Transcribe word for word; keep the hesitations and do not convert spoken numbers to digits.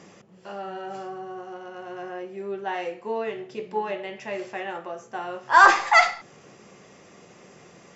uh you like go and kaypoh and then try to find out about stuff